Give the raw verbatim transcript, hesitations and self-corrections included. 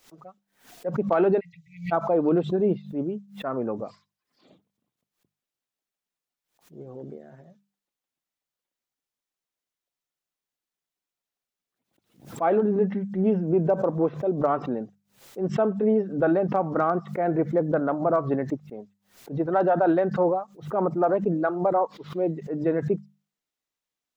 होगा, जबकि phylogenetic tree में आपका इवोल्यूशनरी हिस्ट्री भी शामिल होगा। ये हो गया है। Phylogenetic trees with the proportional branch length. In some trees, the length of branch can reflect the number of genetic change. तो जितना ज्यादा लेंथ होगा उसका मतलब है कि नंबर ऑफ उसमें जेनेटिक